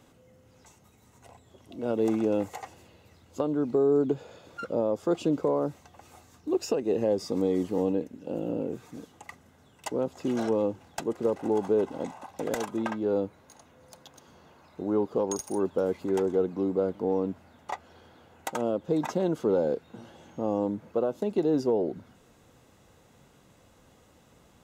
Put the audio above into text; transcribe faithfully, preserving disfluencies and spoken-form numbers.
Got a uh, Thunderbird uh, friction car. Looks like it has some age on it. Uh, we'll have to uh, look it up a little bit. I, I have the, uh, the wheel cover for it back here. I got to glue back on. Uh, paid ten for that, um, but I think it is old.